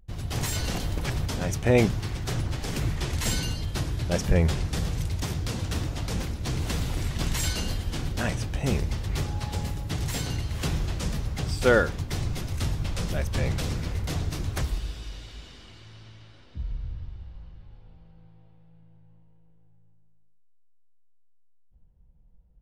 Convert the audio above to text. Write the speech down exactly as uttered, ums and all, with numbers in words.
Nice ping. Nice ping. Nice ping. Sir. Nice ping.